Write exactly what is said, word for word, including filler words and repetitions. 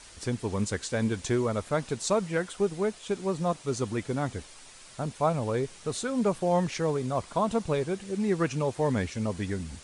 Its influence extended to and affected subjects with which it was not visibly connected, and finally assumed a form surely not contemplated in the original formation of the Union.